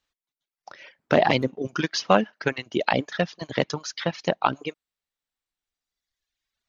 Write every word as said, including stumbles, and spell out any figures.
Bei einem Unglücksfall können die eintreffenden Rettungskräfte angemessen